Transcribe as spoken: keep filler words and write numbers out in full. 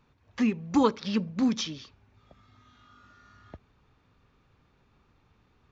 Ты бот ебучий.